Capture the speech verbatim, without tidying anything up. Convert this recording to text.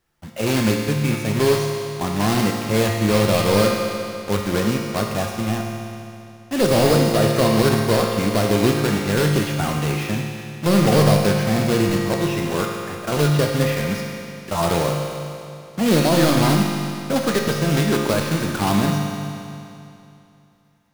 A M eight fifty in Saint Louis, online at K F B O dot org, or through any podcasting app. And as always, Thy Strong Word is brought to you by the Lutheran Heritage Foundation. Learn more about their translating and publishing work at L H F missions dot org. Hey, and while you're online, don't forget to send me your questions and comments